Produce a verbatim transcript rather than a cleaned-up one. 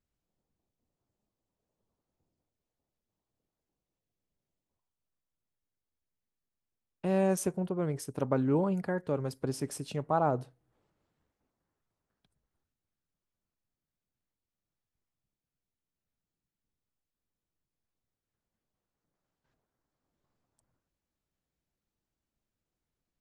É, você contou pra mim que você trabalhou em cartório, mas parecia que você tinha parado.